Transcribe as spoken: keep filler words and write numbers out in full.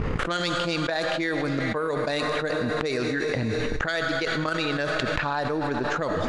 Fleming came back here when the Borough Bank threatened failure and tried to get money enough to tide over the trouble.